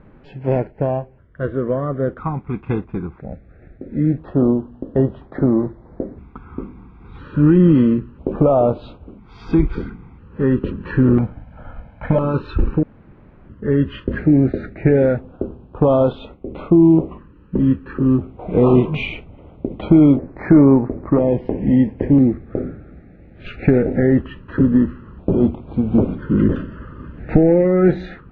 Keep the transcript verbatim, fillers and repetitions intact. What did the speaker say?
Each vector has a rather complicated form. E two H two three plus six H two plus four H two square plus two E two H two cube plus E two square H to the H to the three fourth